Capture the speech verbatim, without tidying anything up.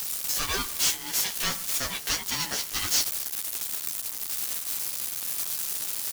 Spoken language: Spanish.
Saber significa fabricante de mártires.